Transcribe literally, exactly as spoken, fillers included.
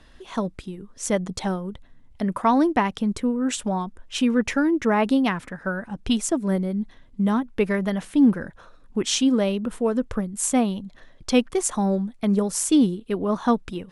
"Help you," said the toad, and crawling back into her swamp, she returned dragging after her a piece of linen not bigger than a finger, which she laid before the prince, saying, "Take this home, and you'll see it will help you."